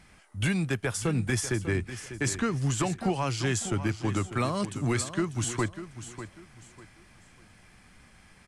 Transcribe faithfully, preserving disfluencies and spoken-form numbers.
d'une des personnes décédées. Est-ce que vous encouragez ce dépôt de plainte ou est-ce que vous souhaitez...